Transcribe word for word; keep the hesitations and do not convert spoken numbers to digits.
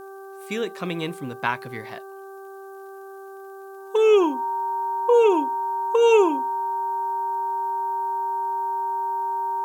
Feel it coming in from the back of your head. Ooh, ooh, ooh.